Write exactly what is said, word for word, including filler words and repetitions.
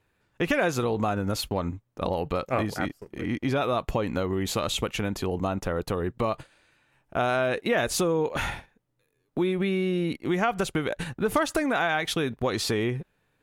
He kind of is an old man in this one a little bit. Oh, he's, he, he's at that point now where he's sort of switching into old man territory. But uh, yeah, so we we we have this movie. The first thing that I actually want to say